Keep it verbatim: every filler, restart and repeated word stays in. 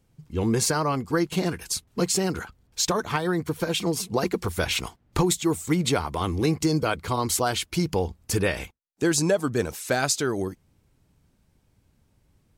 you'll miss out on great candidates like Sandra. Start hiring professionals like a professional. Post your free job on linkedin dot com slash people today. There's never been a faster or